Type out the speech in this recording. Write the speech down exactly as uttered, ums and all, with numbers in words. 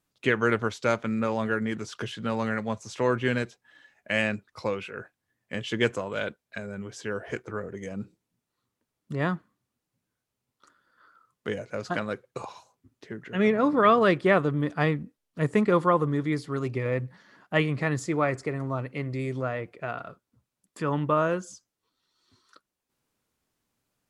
get rid of her stuff and no longer need this because she no longer wants the storage unit, and closure. And she gets all that, and then we see her hit the road again. Yeah. But yeah, that was kind of like, oh, teardrop. I mean, overall, like, yeah, the I I think overall the movie is really good. I can kind of see why it's getting a lot of indie like uh, film buzz.